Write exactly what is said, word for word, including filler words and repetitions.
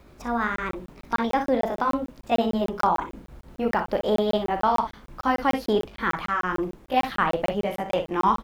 ชวาลตอนนี้ก็คือเราจะต้องใจเย็นๆก่อนอยู่กับตัวเองแล้วก็ค่อยๆคิดหาทางแก้ไขไปทีละสเต็ปเนาะ